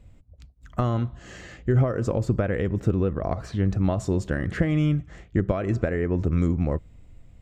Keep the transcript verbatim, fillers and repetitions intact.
Um, your heart is also better able to deliver oxygen to muscles during training. Your body is better able to move more